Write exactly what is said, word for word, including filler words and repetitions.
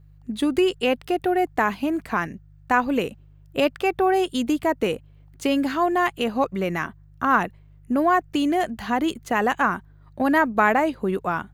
ᱡᱩᱫᱤ ᱮᱴᱠᱮᱴᱚᱲᱮ ᱛᱟᱦᱮᱸᱱ ᱠᱷᱟᱱ ᱛᱟᱦᱞᱮ ᱮᱴᱠᱮᱴᱚᱲᱮ ᱤᱫᱤᱠᱟᱛᱮ ᱪᱮᱸᱜᱷᱟᱣᱱᱟ ᱮᱦᱚᱵ ᱞᱮᱱᱟ ᱟᱨ ᱱᱚᱣᱟ ᱛᱤᱱᱟᱹᱜ ᱫᱷᱟᱹᱨᱤᱡ ᱪᱟᱞᱟᱜᱼᱟ ᱚᱱᱟ ᱵᱟᱰᱟᱭ ᱦᱳᱭᱳᱜᱼᱟ ᱾